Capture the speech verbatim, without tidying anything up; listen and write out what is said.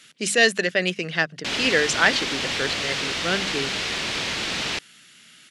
He says that if anything happened to Peters, I should be the first man he would run to.